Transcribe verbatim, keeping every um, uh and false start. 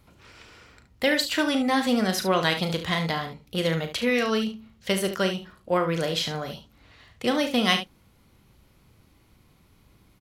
There is truly nothing in this world I can depend on, either materially, physically, or relationally. The only thing I